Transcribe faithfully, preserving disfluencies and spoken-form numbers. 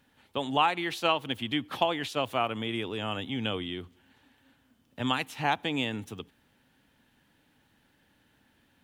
Don't lie to yourself, and if you do, call yourself out immediately on it. You know you. Am I tapping into the